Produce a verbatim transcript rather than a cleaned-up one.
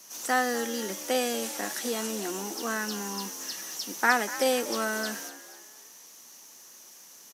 giờ li là tê cả khi mình nhớ qua mà ba là tê qua